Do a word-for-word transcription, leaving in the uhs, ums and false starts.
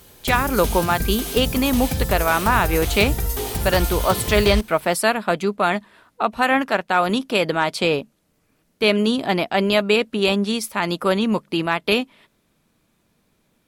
ચાર લોકોમાંથી એકને મુક્ત કરવામાં આવ્યો છે, પરંતુ ઓસ્ટ્રેલિયન પ્રોફેસર હજુ પણ અપહરણકર્તાઓની કેદમાં છે. તેમની અને અન્ય બે પીએનજી સ્થાનિકોની મુક્તિ માટે